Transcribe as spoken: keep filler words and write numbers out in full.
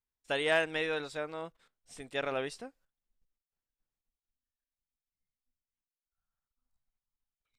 ¿Estaría en medio del océano sin tierra a la vista?